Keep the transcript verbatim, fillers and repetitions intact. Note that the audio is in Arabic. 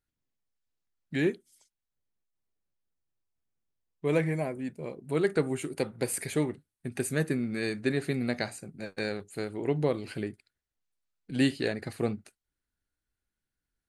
ايه؟ بقول لك هنا عبيد، اه بقول لك طب وشو، طب بس كشغل انت سمعت ان الدنيا فين هناك احسن، آه، في في اوروبا ولا الخليج؟ ليك يعني كفرونت.